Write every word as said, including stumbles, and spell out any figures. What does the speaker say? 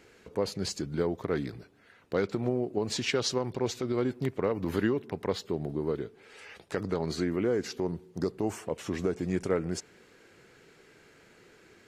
опасности для Украины. Поэтому он сейчас вам просто говорит неправду, врет, по-простому говоря, когда он заявляет, что он готов обсуждать о нейтральности.